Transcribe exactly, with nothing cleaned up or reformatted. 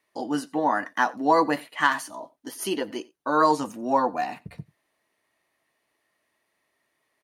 was born at Warwick Castle, the seat of the Earls of Warwick.